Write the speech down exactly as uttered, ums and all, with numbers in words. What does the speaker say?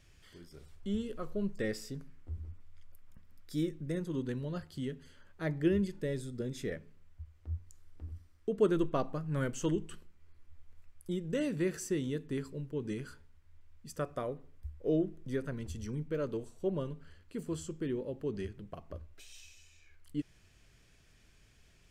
Pois é. E acontece que dentro do Demonarquia, a grande tese do Dante é: o poder do Papa não é absoluto e dever-se-ia ter um poder estatal ou diretamente de um imperador romano que fosse superior ao poder do Papa.